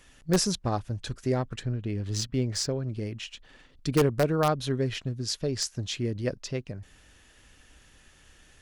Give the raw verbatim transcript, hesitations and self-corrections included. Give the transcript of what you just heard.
Missus Boffin took the opportunity of his being so engaged to get a better observation of his face than she had yet taken.